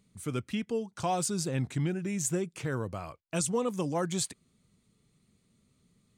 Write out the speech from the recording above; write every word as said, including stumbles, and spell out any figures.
for the people, causes, and communities they care about. As one of the largest